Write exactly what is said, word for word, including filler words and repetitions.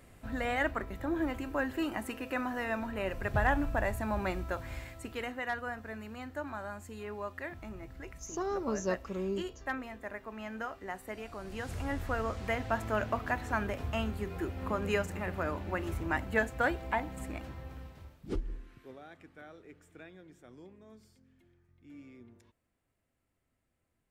leer porque estamos en el tiempo del fin, así que ¿qué más debemos leer? Prepararnos para ese momento. Si quieres ver algo de emprendimiento, Madame C J Walker en Netflix, sí, y también te recomiendo la serie Con Dios en el Fuego del pastor Oscar Sande en YouTube. Con Dios en el Fuego, buenísima. Yo estoy al cien. Hola, ¿qué tal? Extraño a mis alumnos y